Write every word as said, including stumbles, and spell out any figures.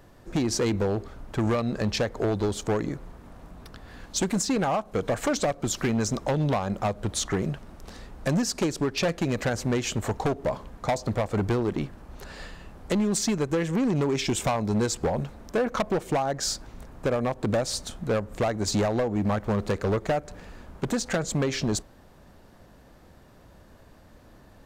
He is able to run and check all those for you. So you can see in our output, our first output screen is an online output screen. In this case, we're checking a transformation for COPA, cost and profitability. And you'll see that there's really no issues found in this one. There are a couple of flags that are not the best. They're flagged as yellow, we might want to take a look at. But this transformation is